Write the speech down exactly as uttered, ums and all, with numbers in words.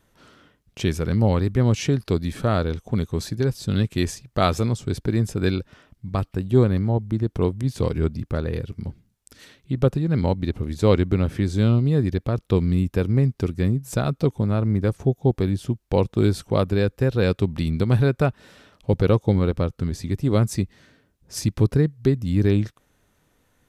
Cesare Mori, abbiamo scelto di fare alcune considerazioni che si basano sull'esperienza del Battaglione Mobile Provvisorio di Palermo. Il Battaglione Mobile Provvisorio ebbe una fisionomia di reparto militarmente organizzato con armi da fuoco per il supporto delle squadre a terra e autoblindo, ma in realtà operò come un reparto investigativo, anzi si potrebbe dire il